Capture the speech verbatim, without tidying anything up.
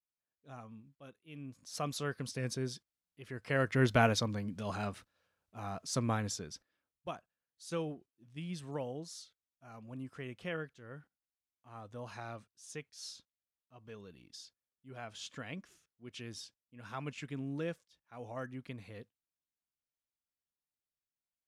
Um, but in some circumstances, if your character is bad at something, they'll have uh, some minuses. But so these roles, um, when you create a character, uh, they'll have six abilities. You have strength, which is, you know, how much you can lift, how hard you can hit.